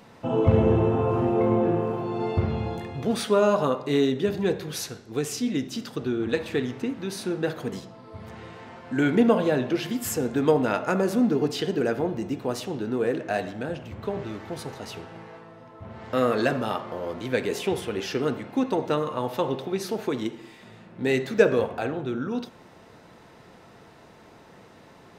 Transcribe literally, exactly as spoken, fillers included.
Bonsoir et bienvenue à tous. Voici les titres de l'actualité de ce mercredi. Le mémorial d'Auschwitz demande à Amazon de retirer de la vente des décorations de Noël à l'image du camp de concentration. Un lama en divagation sur les chemins du Cotentin a enfin retrouvé son foyer. Mais tout d'abord, allons de l'autre